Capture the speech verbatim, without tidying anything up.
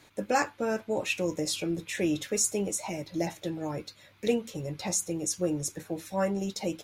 The blackbird watched all this from the tree, twisting its head left and right, blinking and testing its wings before finally taking